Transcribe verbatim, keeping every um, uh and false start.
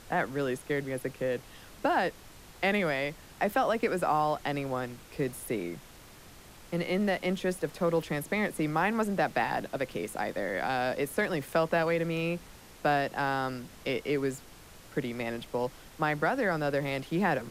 That really scared me as a kid. But anyway, I felt like it was all anyone could see. And in the interest of total transparency, mine wasn't that bad of a case either. Uh, it certainly felt that way to me, but um, it, it was pretty manageable. My brother, on the other hand, he had a